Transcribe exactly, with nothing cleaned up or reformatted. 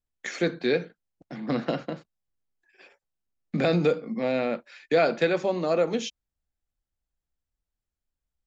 Küfretti bana. Ben de e, ya telefonla aramış.